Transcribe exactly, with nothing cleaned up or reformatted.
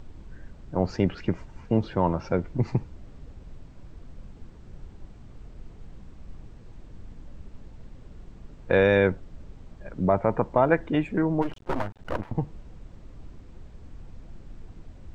É um simples que funciona, sabe? É batata palha, queijo e o molho de tomate, tá bom?